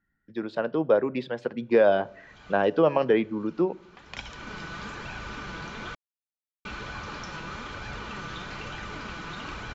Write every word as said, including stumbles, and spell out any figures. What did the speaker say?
jurusan itu baru di semester tiga. Nah, itu memang dari dulu tuh